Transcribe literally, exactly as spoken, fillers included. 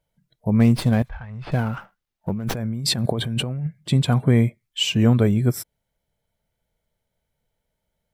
我们一起来谈一下我们在冥想过程中经常会使用的一个词